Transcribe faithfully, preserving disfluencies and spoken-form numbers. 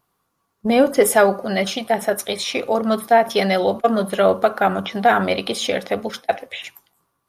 მეოცე საუკუნეში დასაწყისში ორმოცდაათიანელობა მოძრაობა გამოჩნდა ამერიკის შეერთებულ შტატებში.